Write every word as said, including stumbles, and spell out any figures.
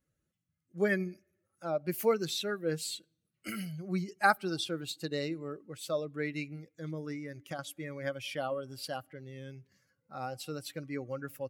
When, uh, before the service, we after the service today, we're, we're celebrating Emily and Caspian. We have a shower this afternoon. Uh, so that's going to be a wonderful